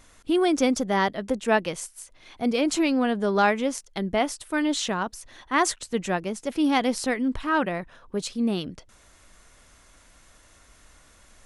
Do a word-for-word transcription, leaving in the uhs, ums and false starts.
He went into that of the druggist's, and entering one of the largest and best furnished shops, asked the druggist if he had a certain powder, which he named.